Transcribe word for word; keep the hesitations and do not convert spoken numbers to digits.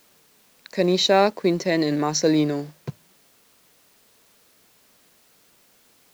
Kanisha Quinten and Marcelino